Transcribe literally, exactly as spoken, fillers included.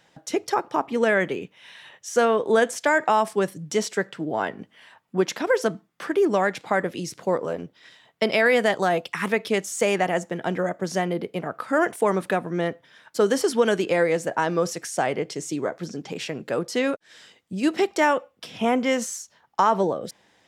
TikTok popularity. So let's start off with District one, which covers a pretty large part of East Portland, an area that like advocates say that has been underrepresented in our current form of government. So this is one of the areas that I'm most excited to see representation go to. You picked out Candace Avalos.